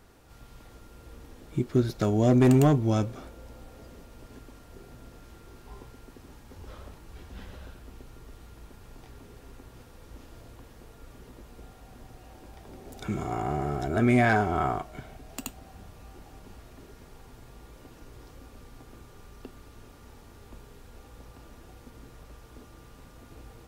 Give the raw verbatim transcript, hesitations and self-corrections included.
היא פוזטאווה בן וואב. Come on, let me out.